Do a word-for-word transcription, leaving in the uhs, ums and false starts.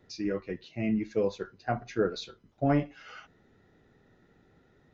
see, okay, can you feel a certain temperature at a certain point?